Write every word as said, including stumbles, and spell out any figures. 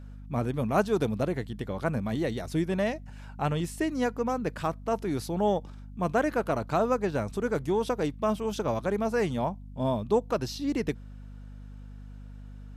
まあでもラジオでも誰か聞いてるか分かんない。まあいいやいや、それでね、あのせんにひゃくまんで買ったというその、まあ誰かから買うわけじゃん。それが業者か一般消費者か分かりませんよ。うん、どっかで仕入れて